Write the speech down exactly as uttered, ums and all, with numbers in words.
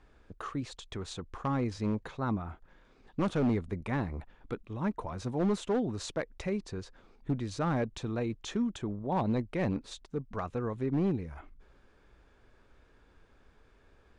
increased to a surprising clamour, not only of the gang, but likewise of almost all the spectators, who desired to lay two to one against the brother of Emilia.